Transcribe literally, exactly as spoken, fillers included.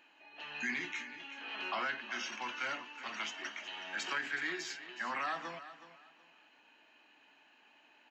unique avec des supporters fantastiques. Estoy feliz e honrado